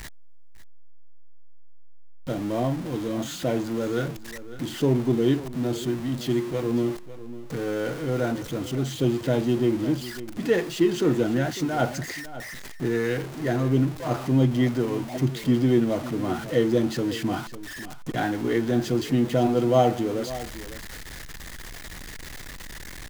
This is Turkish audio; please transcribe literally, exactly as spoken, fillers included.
Tamam. O zaman stajları bir sorgulayıp nasıl bir içerik var onu e, öğrendikten sonra stajı tercih edebiliriz. Bir de şeyi soracağım ya, şimdi artık e, yani o benim aklıma girdi, o kurt girdi benim aklıma, evden çalışma. Yani bu evden çalışma imkanları var diyorlar.